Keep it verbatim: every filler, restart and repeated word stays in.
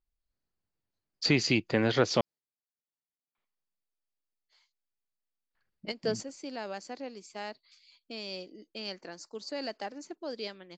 Sí, sí, tienes razón. Entonces, si la vas a realizar eh, en el transcurso de la tarde, se podría manejar.